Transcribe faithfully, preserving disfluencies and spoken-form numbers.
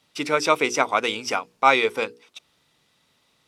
汽车消费下滑的影响，八月份